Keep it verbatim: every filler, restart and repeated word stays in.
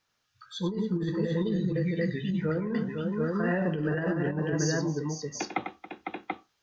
Son épouse était la fille de Vivonne, frère de Madame de Madame de Montespan.